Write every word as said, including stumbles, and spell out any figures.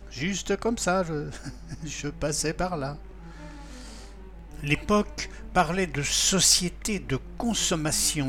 Juste comme ça, je, je passais par là. L'époque parlait de société de consommation